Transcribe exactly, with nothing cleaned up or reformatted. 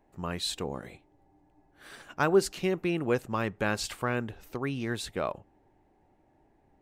my story. I was camping with my best friend three years ago.